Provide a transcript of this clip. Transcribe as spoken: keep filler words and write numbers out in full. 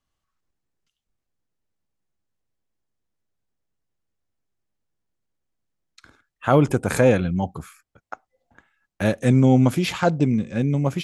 حاول تتخيل الموقف. آه، انه مفيش حد من انه مفيش